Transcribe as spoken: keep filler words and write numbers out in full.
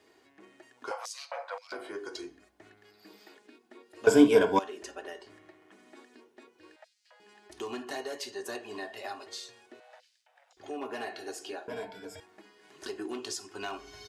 ga fasahar da mahaifiyarka ta yi. Ba zan iya rabuwa da ita ba dadi, domin ta dace da zaɓi na ta ya mace. Ko magana ta gaskiya, magana ta gaskiya, ɗabi'unta sun fi namu.